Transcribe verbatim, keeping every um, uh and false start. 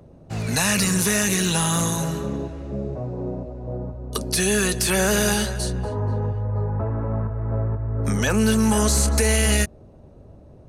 När din väg är lång och du är trött, men du måste